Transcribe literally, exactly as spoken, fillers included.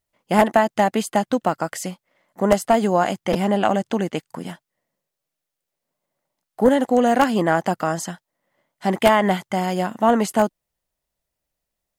ja hän päättää pistää tupakaksi, kunnes tajuaa, ettei hänellä ole tulitikkuja. Kun hän kuulee rahinaa takansa, hän käännähtää ja valmistautuu